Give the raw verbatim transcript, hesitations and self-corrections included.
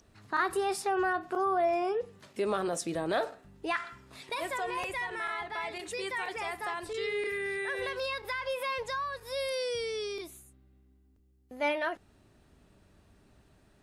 Wart ihr schon mal bowlen? Wir machen das wieder, ne? Ja. Bis, Bis zum nächsten Mal bei den Spielzeugtestern. Tschüss. Und Flammi und Sabi sind so süß. Wenn euch